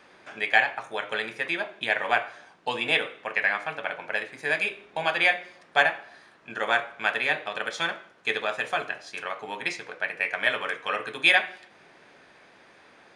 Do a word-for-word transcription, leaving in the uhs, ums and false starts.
de cara a jugar con la iniciativa y a robar o dinero porque te hagan falta para comprar edificios de aquí, o material para robar material a otra persona que te puede hacer falta. Si robas cubo crisis, pues para cambiarlo por el color que tú quieras,